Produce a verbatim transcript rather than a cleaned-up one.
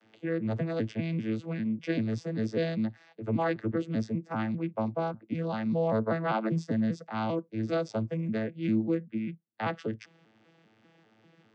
Here, nothing really changes when Jameson is in. If Amari Cooper's missing time, we bump up Eli Moore. Brian Robinson is out. Is that something that you would be actually